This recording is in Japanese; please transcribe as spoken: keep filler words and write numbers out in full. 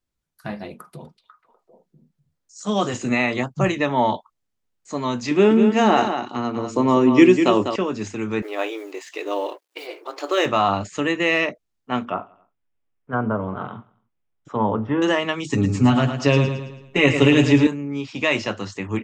海外行くと。そうですね。やっぱりでも、その自分が、あの、そのゆるさを享受する分にはいいんですけど、ええ、まあ、例えば、それで、なんか、なんだろうな。そう、重大なミスに繋がっちゃうって、それが自分に被害者としてふ